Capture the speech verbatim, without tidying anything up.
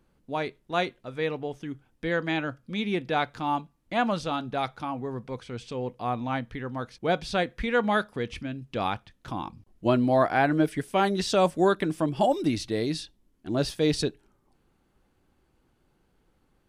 White Light, available through bear manor media dot com, amazon dot com, wherever books are sold online, Peter Mark's website, peter mark richmond dot com. One more item, if you find yourself working from home these days, and let's face it,